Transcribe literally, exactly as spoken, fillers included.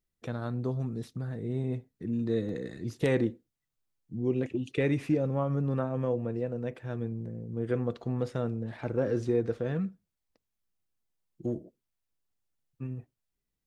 كان عندهم اسمها ايه ال- الكاري. بيقول لك الكاري فيه انواع منه ناعمه ومليانه نكهه من من غير ما تكون مثلا حراقه زياده، فاهم؟ و... مم.